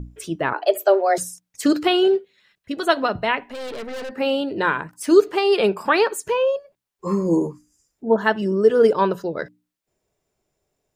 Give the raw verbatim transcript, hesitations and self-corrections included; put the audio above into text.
teeth out. It's the worst. Tooth pain. People talk about back pain, every other pain. Nah, tooth pain and cramps pain. Ooh, will have you literally on the floor.